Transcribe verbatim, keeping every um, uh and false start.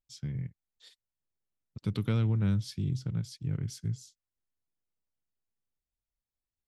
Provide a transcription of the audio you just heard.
Sí. ¿Te ha tocado alguna? Sí, son así a veces.